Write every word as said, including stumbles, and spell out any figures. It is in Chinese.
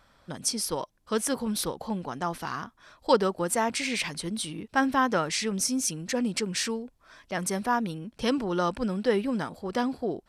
暖气锁和自控锁控管道阀，获得国家知识产权局颁发的实用新型专利证书。两件发明填补了不能对用暖户单户